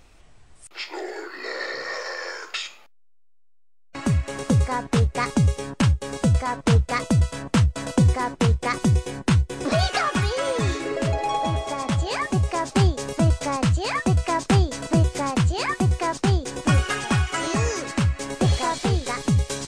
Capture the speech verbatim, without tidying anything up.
Pika pika, pika pika, pika pika, pika pika, Pikachu, Pika Pikachu, Pikachu, Pikachu, Pikachu, Pika Pika.